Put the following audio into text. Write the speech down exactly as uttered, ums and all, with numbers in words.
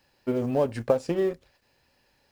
Euh, moi, du passé,